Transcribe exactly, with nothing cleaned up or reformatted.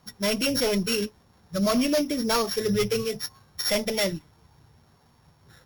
nineteen seventy, the monument is now celebrating its centenary.